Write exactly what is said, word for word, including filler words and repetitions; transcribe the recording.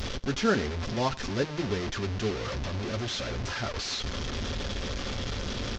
Returning, Locke led the way to a door on the other side of the house.